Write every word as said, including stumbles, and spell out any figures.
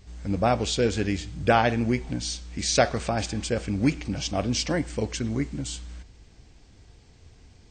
And the Bible says that He died in weakness. He sacrificed Himself in weakness, not in strength, folks, in weakness.